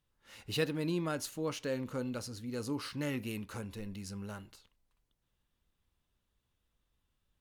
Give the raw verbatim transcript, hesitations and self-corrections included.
Ich hätte mir niemals vorstellen können, dass es wieder so schnell gehen könnte in diesem Land.